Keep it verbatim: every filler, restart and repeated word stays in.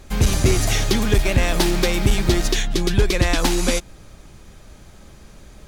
Me bitch, you looking at who made me rich. You looking at who made